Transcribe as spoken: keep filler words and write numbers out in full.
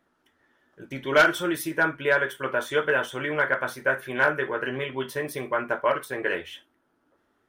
El titular sol·licita ampliar l'explotació per assolir una capacitat final de quatre mil vuit-cents cinquanta porcs en greix.